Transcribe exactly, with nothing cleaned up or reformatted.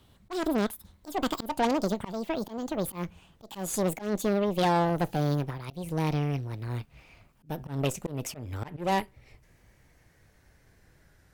What happens next is Rebecca ends up throwing an engagement party for Ethan and Teresa because she was going to reveal the thing about Ivy's letter and whatnot. But Gwen basically makes her not do that.